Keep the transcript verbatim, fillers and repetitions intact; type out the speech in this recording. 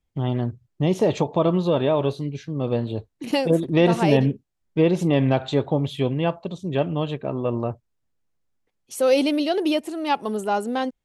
Aynen. Neyse çok paramız var ya orasını düşünme bence. Ver- Verirsin Daha el, em verirsin emlakçıya komisyonunu yaptırırsın canım ne olacak Allah Allah. işte o elli milyonu bir yatırım yapmamız lazım. Ben